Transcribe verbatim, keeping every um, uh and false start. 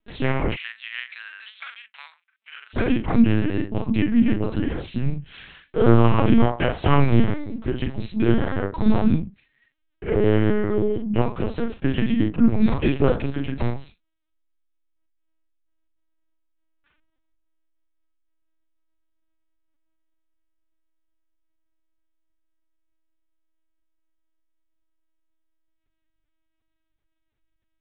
Tiens, je dirais que ça dépend, ça dépend des, bon, des lieux de votre version. Euh, moi, personne que j'ai considéré comme un euh, donc ça c'est ce que j'ai dit depuis longtemps, et voilà, qu'est-ce que tu penses?